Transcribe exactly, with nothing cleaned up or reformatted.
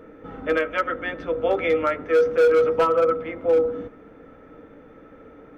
And I've never been to a bowl game like this that it was about other people.